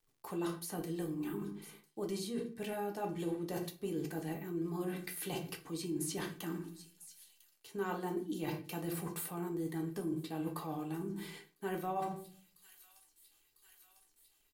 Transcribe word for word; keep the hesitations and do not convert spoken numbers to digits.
kollapsade lungan och det djupröda blodet bildade en mörk fläck på jeansjackan. Knallen ekade fortfarande i den dunkla lokalen när var